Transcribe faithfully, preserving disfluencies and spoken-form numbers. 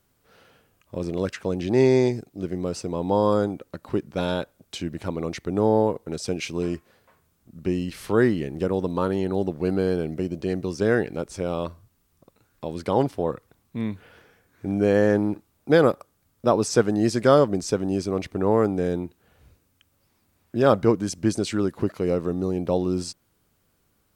I was an electrical engineer, living mostly in my mind. I quit that to become an entrepreneur and essentially be free and get all the money and all the women and be the Dan Bilzerian. That's how I was going for it. Mm. And then, man, I, that was seven years ago. I've been seven years an entrepreneur. And then, yeah, I built this business really quickly, over a million dollars.